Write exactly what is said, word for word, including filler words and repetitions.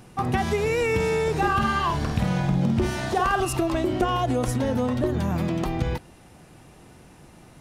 Que diga, ya los comentarios le doy de lado.